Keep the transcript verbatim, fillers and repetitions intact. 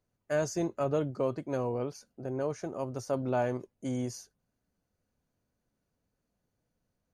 As in other Gothic novels, the notion of the sublime is